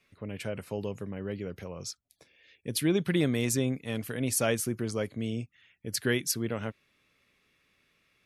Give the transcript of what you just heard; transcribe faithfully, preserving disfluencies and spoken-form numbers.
when I try to fold over my regular pillows. It's really pretty amazing, and for any side sleepers like me, it's great so we don't have